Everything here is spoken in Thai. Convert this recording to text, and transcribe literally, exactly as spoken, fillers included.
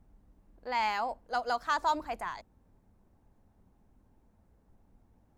แล้วเราเราค่าซ่อมใครจ่าย